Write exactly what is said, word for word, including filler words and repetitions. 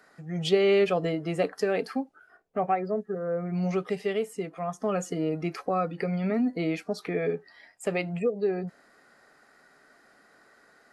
budget, genre des, des acteurs et tout. Genre par exemple, euh, mon jeu préféré, c'est pour l'instant là, c'est Detroit Become Human, et je pense que ça va être dur de